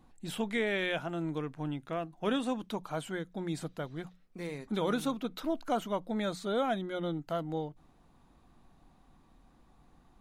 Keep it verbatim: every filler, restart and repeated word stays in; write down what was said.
이 소개하는 걸 보니까 어려서부터 가수의 꿈이 있었다고요? 네. 근데 어려서부터 트롯 가수가 꿈이었어요? 아니면은 다 뭐